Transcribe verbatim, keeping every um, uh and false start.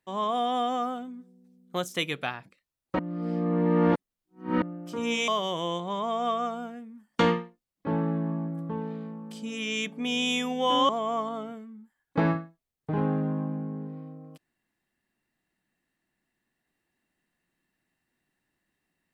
on. Let's take it back. Keep on. Keep me warm.